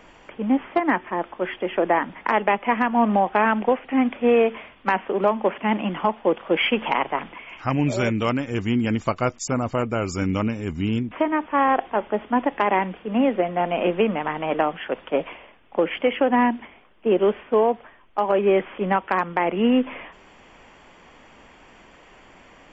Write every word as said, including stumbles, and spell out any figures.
تیم سه نفر کشته شدن. البته همون موقع هم گفتن که مسئولان گفتن اینها خودکشی کردن. همون زندان اوین، یعنی فقط سه نفر در زندان اوین؟ سه نفر از قسمت قرنطینه زندان اوین به من اعلام شد که کشته شدن. دیروز صبح آقای سینا قنبری